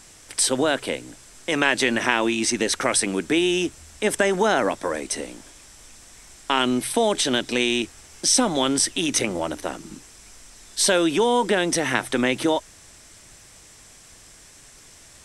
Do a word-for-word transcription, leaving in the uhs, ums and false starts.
are working. Imagine how easy this crossing would be if they were operating. Unfortunately, someone's eating one of them. So you're going to have to make your